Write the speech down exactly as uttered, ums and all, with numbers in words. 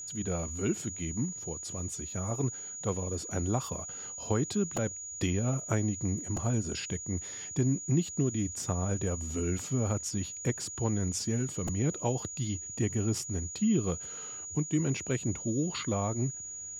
wieder Wölfe geben, vor zwanzig Jahren, da war das ein Lacher. Heute bleibt der einigen im Halse stecken. Denn nicht nur die Zahl der Wölfe hat sich exponentiell vermehrt, auch die der gerissenen Tiere. Und dementsprechend hoch schlagen